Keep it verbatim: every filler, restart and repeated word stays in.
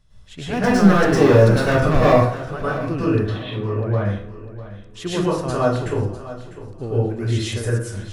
She had an idea that her papa might be bullied if she were away. She wasn't tired at all, or at least she said so.